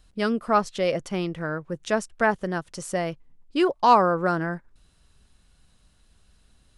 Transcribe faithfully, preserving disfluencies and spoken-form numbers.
Young Crossjay attained her with just breath enough to say, "You are a runner."